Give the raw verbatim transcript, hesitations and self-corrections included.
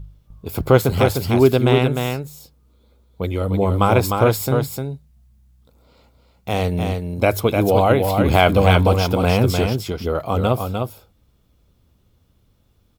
If a person has fewer demands, when you're a more modest person, and, and that's what that's you are, what you are, if you have, don't have much demands, demands you're, you're enough. enough.